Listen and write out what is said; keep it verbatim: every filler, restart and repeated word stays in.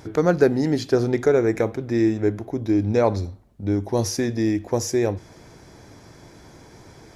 Pas mal d'amis, mais j'étais dans une école avec un peu des... Il y avait beaucoup de nerds, de coincés, des coincés.